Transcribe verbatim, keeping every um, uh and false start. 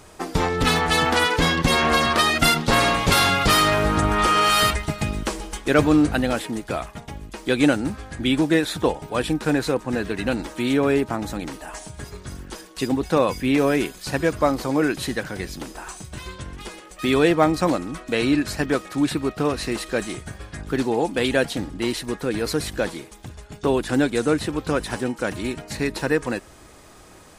여러분 안녕하십니까? 여기는 미국의 수도 워싱턴에서 보내드리는 브이오에이 방송입니다. 지금부터 브이오에이 새벽 방송을 시작하겠습니다. 브이오에이 방송은 매일 새벽 두 시부터 세 시까지, 그리고 매일 아침 네 시부터 여섯 시까지, 또 저녁 여덟 시부터 자정까지 세 차례 보내